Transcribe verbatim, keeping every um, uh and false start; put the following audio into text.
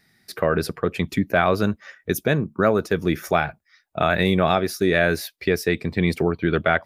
card is approaching two thousand. It's been relatively flat. Uh, and, you know, obviously, as P S A continues to work through their back